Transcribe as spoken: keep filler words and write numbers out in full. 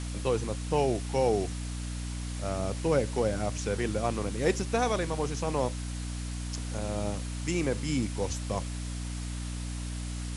ja toisena Toukou, ää, Toekoe F C, Ville Annonen. Ja itse asiassa tähän väliin mä voisin sanoa ää, viime viikosta